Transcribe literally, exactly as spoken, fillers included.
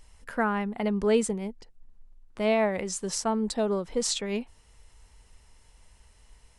crime and emblazon it. There is the sum total of history.